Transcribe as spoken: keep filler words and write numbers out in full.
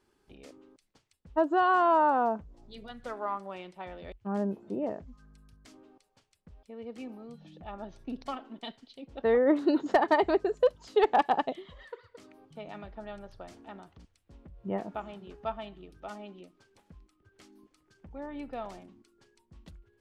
See it. Huzzah! You went the wrong way entirely. I didn't see it. Kaylee, have you moved? Emma's not managing the Third time is a try. Okay, Emma, come down this way. Emma. Yeah. Behind you, behind you, behind you. Where are you going?